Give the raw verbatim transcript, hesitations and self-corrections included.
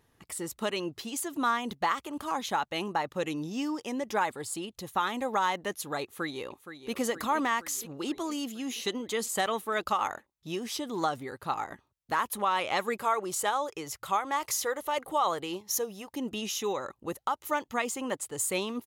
is putting peace of mind back in car shopping by putting you in the driver's seat to find a ride that's right for you. For you. Because at CarMax, we believe you shouldn't just settle for a car. You should love your car. That's why every car we sell is CarMax certified quality, so you can be sure with upfront pricing that's the same